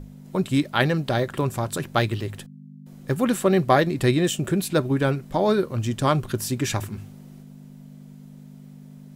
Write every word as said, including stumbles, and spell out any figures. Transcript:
und je einem Diaclone-Fahrzeug beigelegt. Er wurde von den beiden italienischen Künstlerbrüdern Paul und Giton Brizzi geschaffen.